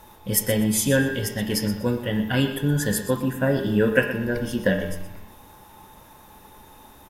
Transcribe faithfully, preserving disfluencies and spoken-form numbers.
Esta emisión es la que se encuentra en iTunes, Spotify y otras tiendas digitales.